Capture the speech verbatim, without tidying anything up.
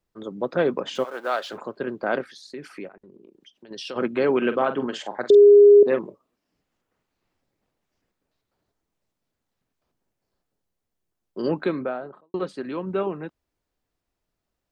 نضبّطها يبقى الشهر ده عشان خاطر أنت عارف الصيف يعني من الشهر الجاي واللي بعده مش ما حدش قدامه. وممكن بقى نخلّص اليوم ده ون